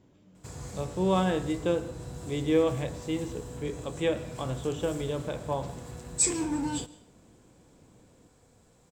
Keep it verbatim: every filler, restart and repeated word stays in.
A full unedited video has since appeared on a social media platform.